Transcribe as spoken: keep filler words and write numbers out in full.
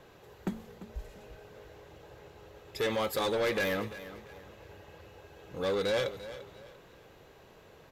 ten watts all the way down. Roll it up.